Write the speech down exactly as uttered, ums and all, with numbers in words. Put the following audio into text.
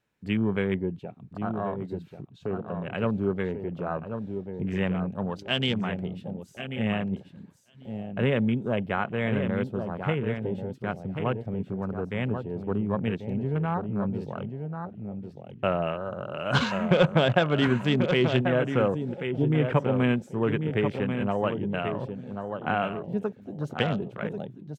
do a very good job. Do a very good job. Sort of admit, I don't do a very good job. I don't do a very examining almost any of my patients. Almost any of my patients. And I think immediately I got there, and the nurse was like, "Hey, this patient's got some blood coming through one of their bandages. What do you want me to change it or not?" And I'm just like, "Uh, I haven't even seen the patient yet, so give me a couple minutes to look at the patient, and I'll let you know." Uh, just like just bandage, right? Like just